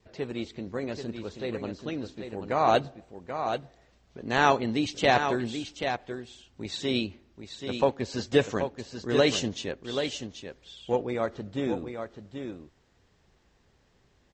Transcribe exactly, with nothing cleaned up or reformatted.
activities can bring us into a state of uncleanness before God. But now in these chapters, these chapters, we see we see the focus is different. Focus is relationships, different. relationships. What we are to do. What we are to do.